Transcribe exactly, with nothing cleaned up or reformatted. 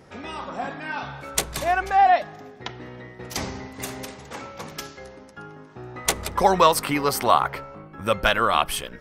Come on, we're heading out. In a minute. Cornwell's Keyless Lock, the better option.